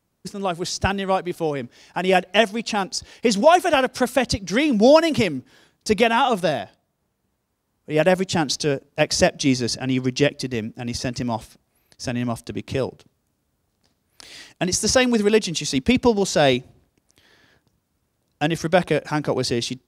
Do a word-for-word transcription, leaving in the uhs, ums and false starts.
in life was standing right before him, and he had every chance. His wife had had a prophetic dream warning him to get out of there. But he had every chance to accept Jesus, and he rejected him, and he sent him off, sending him off to be killed. And it's the same with religions, you see. People will say, and if Rebecca Hancock was here, she'd